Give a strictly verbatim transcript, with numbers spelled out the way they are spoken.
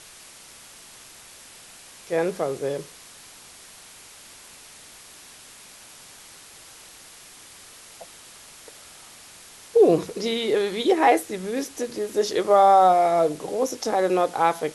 Genfersee. Uh, die, wie heißt die Wüste, die sich über große Teile Nordafrikas